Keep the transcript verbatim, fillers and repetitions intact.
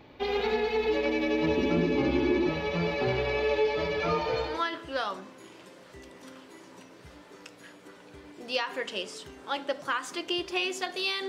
The aftertaste. I like the plasticky taste at the end.